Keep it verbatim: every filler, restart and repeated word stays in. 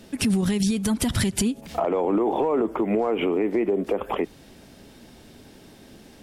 que vous rêviez d'interpréter? Alors le rôle que moi je rêvais d'interpréter,